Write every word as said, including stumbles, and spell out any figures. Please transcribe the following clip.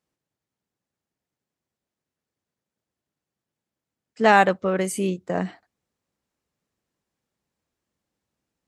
Claro, pobrecita.